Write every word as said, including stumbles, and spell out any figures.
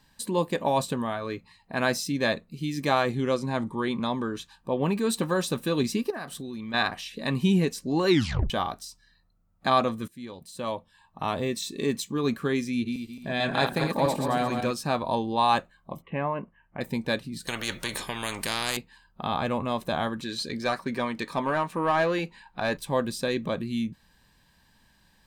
look at Austin Riley, and I see that he's a guy who doesn't have great numbers, but when he goes to verse the Phillies, he can absolutely mash, and he hits laser shots out of the field. So uh, it's it's really crazy, and I think Austin Riley does have a lot of talent. I think that he's going to be a big home run guy. Uh, I don't know if the average is exactly going to come around for Riley. Uh, it's hard to say, but he